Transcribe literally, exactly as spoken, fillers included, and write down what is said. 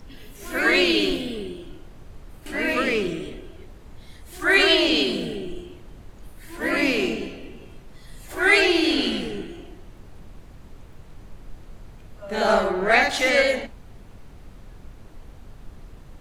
Free. Free. Free. Free. Free. The wretched